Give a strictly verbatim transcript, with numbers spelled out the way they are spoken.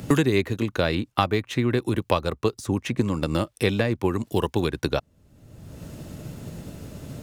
യുടെ രേഖകൾക്കായി അപേക്ഷയുടെ ഒരു പകർപ്പ് സൂക്ഷിക്കുന്നുണ്ടെന്ന് എല്ലായ്പ്പോഴും ഉറപ്പുവരുത്തുക.